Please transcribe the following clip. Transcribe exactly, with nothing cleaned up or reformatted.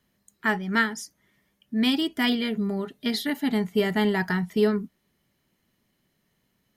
Además, Mary Tyler Moore es referenciada en la canción.